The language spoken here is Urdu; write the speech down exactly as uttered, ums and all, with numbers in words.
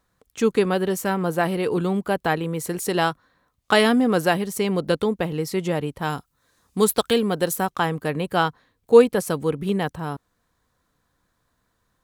چونکہ مدرسہ مظاہر علوم کا تعلیمی سلسلہ قیام مظاہر سے مدتوں پہلے سے جاری تھا مستقل مدرسہ قائم کرنے کا کوئی تصور بھی نہ تھا ۔